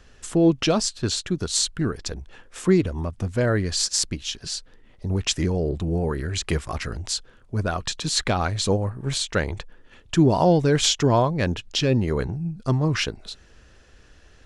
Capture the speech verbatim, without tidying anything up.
full justice to the spirit and freedom of the various speeches, in which the old warriors give utterance, without disguise or restraint, to all their strong and genuine emotions.